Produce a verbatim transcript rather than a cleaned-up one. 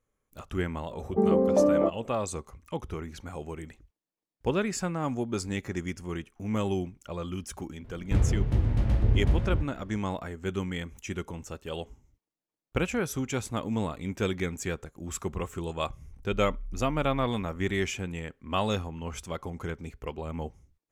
A tu je malá ochutnávka z téma otázok, o ktorých sme hovorili. Podarí sa nám vôbec niekedy vytvoriť umelú, ale ľudskú inteligenciu? Je potrebné, aby mal aj vedomie, či dokonca telo. Prečo je súčasná umelá inteligencia tak úzkoprofilová, teda zameraná len na vyriešenie malého množstva konkrétnych problémov?